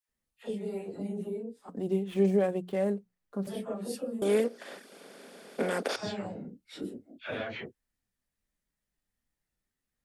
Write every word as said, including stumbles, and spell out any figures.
Je vais l'aider, enfin l'aider, je vais jouer avec elle, comme ça je peux un peu surveiller, mais après, heu, je